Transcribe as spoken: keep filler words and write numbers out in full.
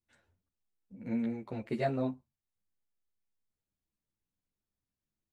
Mm, como que ya no.